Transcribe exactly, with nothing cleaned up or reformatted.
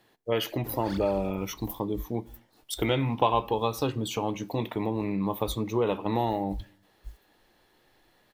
Ouais, je comprends, bah, je comprends de fou. Parce que même par rapport à ça, je me suis rendu compte que moi, mon- ma façon de jouer, elle a vraiment